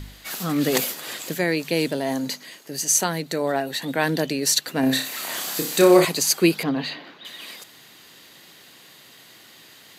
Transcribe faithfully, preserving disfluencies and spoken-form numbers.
On the, the very gable end, there was a side door out, and Grandaddy used to come out. The door had a squeak on it.